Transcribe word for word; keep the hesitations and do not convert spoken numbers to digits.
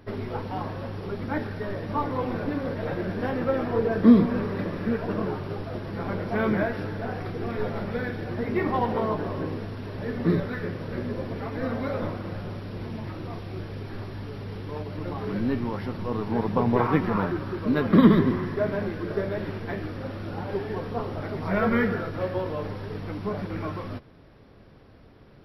النجم وشق الارض ورباه مرتين كمان النجم